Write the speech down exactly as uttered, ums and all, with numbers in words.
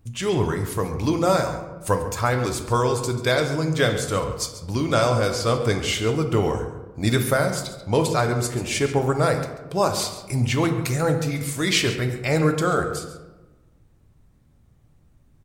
Jewelry from Blue Nile. From timeless pearls to dazzling gemstones, Blue Nile has something she'll adore. Need it fast? Most items can ship overnight. Plus, enjoy guaranteed free shipping and returns.